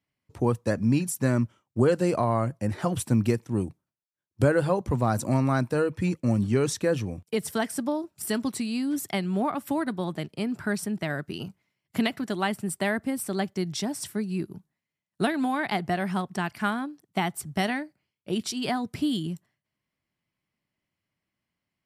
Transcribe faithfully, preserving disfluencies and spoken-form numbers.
support that meets them where they are and helps them get through. BetterHelp provides online therapy on your schedule. It's flexible, simple to use, and more affordable than in-person therapy. Connect with a licensed therapist selected just for you. Learn more at better help dot com. That's better, H E L P